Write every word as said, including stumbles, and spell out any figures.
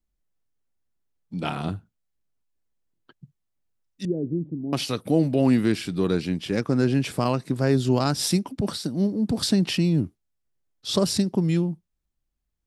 Dá. E a gente mostra quão bom investidor a gente é quando a gente fala que vai zoar cinco por cento, um, um porcentinho. Só cinco mil.